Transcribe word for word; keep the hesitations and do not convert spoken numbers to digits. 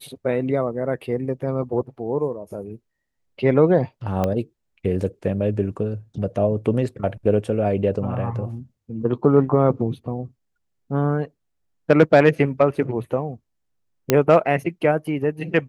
पहेलियां वगैरह खेल लेते हैं, मैं बहुत बोर हो रहा था अभी। खेलोगे? हाँ भाई, खेल सकते हैं भाई, बिल्कुल। बताओ, तुम ही स्टार्ट करो, चलो आइडिया हाँ तुम्हारा है हाँ तो। हाँ, बिल्कुल बिल्कुल, मैं पूछता हूँ। अ, चलो पहले सिंपल से पूछता हूँ। ये बताओ, ऐसी क्या चीज है जिसे